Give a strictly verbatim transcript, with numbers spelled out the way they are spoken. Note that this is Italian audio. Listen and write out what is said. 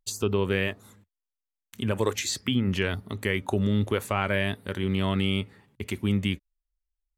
dove il lavoro ci spinge, ok, comunque a fare riunioni e che quindi